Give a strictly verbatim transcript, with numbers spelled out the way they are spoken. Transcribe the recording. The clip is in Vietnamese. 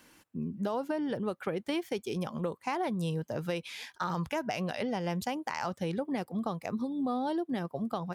đối với lĩnh vực creative thì chị nhận được khá là nhiều. Tại vì um, các bạn nghĩ là làm sáng tạo thì lúc nào cũng cần cảm hứng mới, lúc nào cũng cần phải